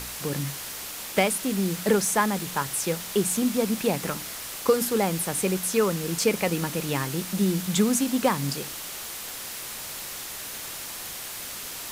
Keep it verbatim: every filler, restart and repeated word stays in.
Testi di Rossana Di Fazio e Silvia Di Pietro. Consulenza, selezione e ricerca dei materiali di Giusy Di Gangi.